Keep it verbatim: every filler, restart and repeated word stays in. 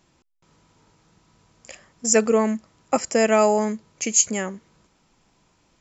разгром автораон чечня